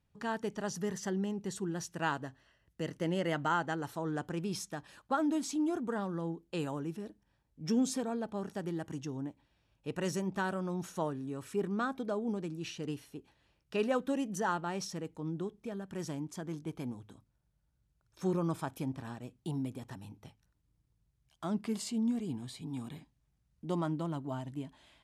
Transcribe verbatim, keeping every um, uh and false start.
collocate trasversalmente sulla strada per tenere a bada la folla prevista, quando il signor Brownlow e Oliver giunsero alla porta della prigione e presentarono un foglio firmato da uno degli sceriffi che li autorizzava a essere condotti alla presenza del detenuto. Furono fatti entrare immediatamente. «Anche il signorino, signore?» domandò la guardia,